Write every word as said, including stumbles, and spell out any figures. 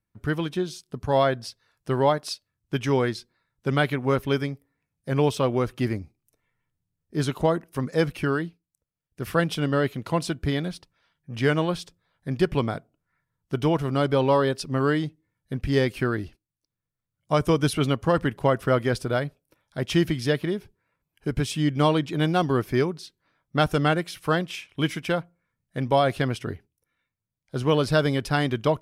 The privileges, the prides, the rights, the joys that make it worth living and also worth giving, is a quote from Eve Curie, the French and American concert pianist, journalist and diplomat, the daughter of Nobel laureates Marie and Pierre Curie. I thought this was an appropriate quote for our guest today, a chief executive who pursued knowledge in a number of fields, mathematics, French, literature and biochemistry, as well as having attained a doctorate